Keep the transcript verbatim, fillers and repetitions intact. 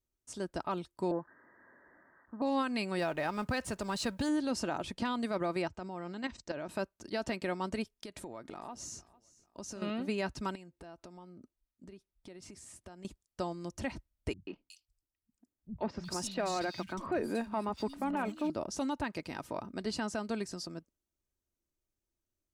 lite alkovarning och gör det. Men på ett sätt om man kör bil och sådär så kan det vara bra att veta morgonen efter. Då. För att jag tänker om man dricker två glas och så mm. vet man inte att om man dricker i sista nitton och trettio och så ska man köra klockan sju. Har man fortfarande alkohol då? Sådana tankar kan jag få. Men det känns ändå liksom som ett